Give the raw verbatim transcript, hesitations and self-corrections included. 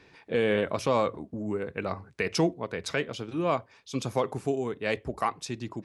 øh, og så uge, eller dag to og dag tre og så videre, sådan så folk kunne få ja, et program til, de kunne